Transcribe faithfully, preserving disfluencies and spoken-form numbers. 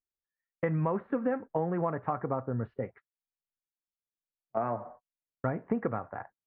And most of them only want to talk about their mistakes. Wow. Right? Think about that.